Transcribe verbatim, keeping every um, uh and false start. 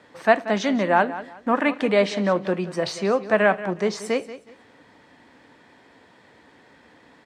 L'oferta general no requereix autorització per a poder ser